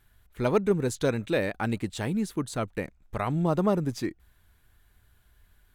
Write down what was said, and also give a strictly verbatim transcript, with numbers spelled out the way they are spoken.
Flower drum ரெஸ்டாரன்ட்ல அன்னிக்கு Chinese food சாப்பிட்டேன், பிரம்மாதமா இருந்துச்சு.